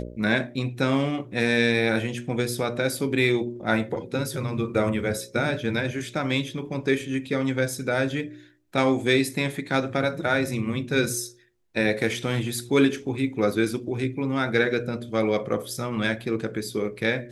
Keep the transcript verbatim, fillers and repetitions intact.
né? Então, é, a gente conversou até sobre o- a importância ou não do- da universidade, né? Justamente no contexto de que a universidade talvez tenha ficado para trás em muitas, é, questões de escolha de currículo. Às vezes o currículo não agrega tanto valor à profissão, não é aquilo que a pessoa quer.